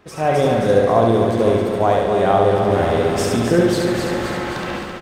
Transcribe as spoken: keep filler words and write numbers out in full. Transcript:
Just having the audio play quietly out of my speakers